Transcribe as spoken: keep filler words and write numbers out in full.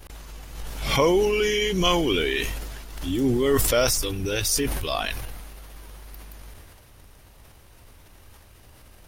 Holy moly, you were fast on the zip line.